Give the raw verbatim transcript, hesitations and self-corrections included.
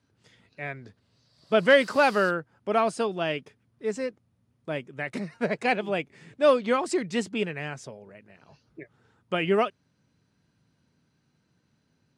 and but very clever, but also like, is it like that? That kind of like, no, you're also you're just being an asshole right now. Yeah. But you're